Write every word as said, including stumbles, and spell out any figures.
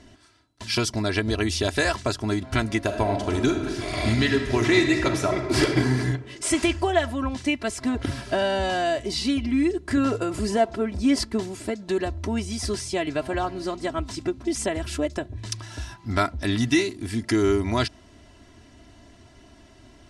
Chose qu'on n'a jamais réussi à faire parce qu'on a eu plein de guet-apens entre les deux, mais le projet est né comme ça. C'était quoi la volonté ? Parce que euh, j'ai lu que vous appeliez ce que vous faites de la poésie sociale. Il va falloir nous en dire un petit peu plus, ça a l'air chouette. Ben, l'idée, vu que moi je